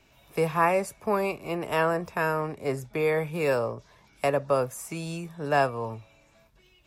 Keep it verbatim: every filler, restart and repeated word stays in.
The highest point in Allentown is Bear Hill at above sea level.